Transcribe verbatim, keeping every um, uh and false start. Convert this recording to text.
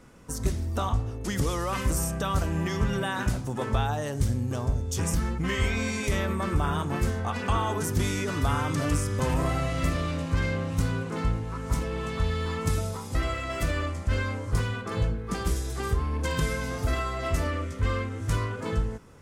Thought we were off to start a new life over by Illinois. Just me and my mama, I'll always be a mama's boy.